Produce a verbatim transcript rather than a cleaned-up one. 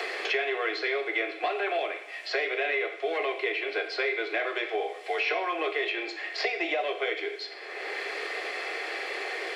January sale begins Monday morning. Save at any of four locations and save as never before. For showroom locations, see the yellow pages.